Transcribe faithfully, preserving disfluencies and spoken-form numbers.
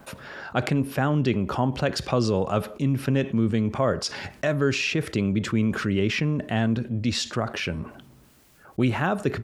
A confounding complex puzzle of infinite moving parts, ever shifting between creation and destruction. We have the